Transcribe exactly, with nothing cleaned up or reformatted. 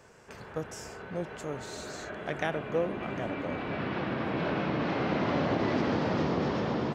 But no choice. I gotta go, I gotta go.